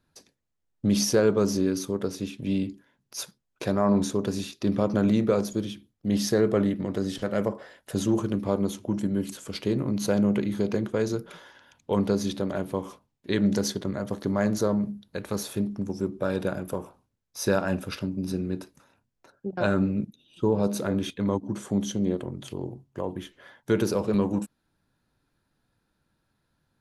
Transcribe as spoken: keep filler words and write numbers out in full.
mich selber sehe, so dass ich wie, z- keine Ahnung, so, dass ich den Partner liebe, als würde ich mich selber lieben und dass ich halt einfach versuche, den Partner so gut wie möglich zu verstehen und seine oder ihre Denkweise und dass ich dann einfach eben, dass wir dann einfach gemeinsam etwas finden, wo wir beide einfach sehr einverstanden sind mit. Ja. Ähm, so hat es eigentlich immer gut funktioniert und so, glaube ich, wird es auch immer gut